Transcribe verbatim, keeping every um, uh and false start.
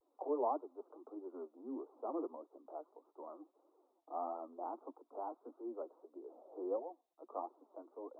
CoreLogic just completed a review of some of the most impactful storms. Um, natural catastrophes like severe hail across the central